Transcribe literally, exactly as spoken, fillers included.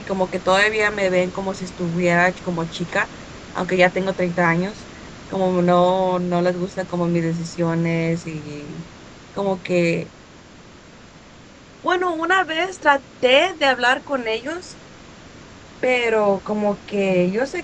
como que todavía me ven como si estuviera como chica, aunque ya tengo treinta años, como no, no les gusta como mis decisiones y como que, bueno, una vez traté de hablar con ellos, pero como que yo sé